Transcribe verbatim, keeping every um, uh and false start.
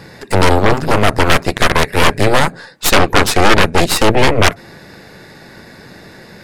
En el món de la matemàtica recreativa se'l considera deixeble marcant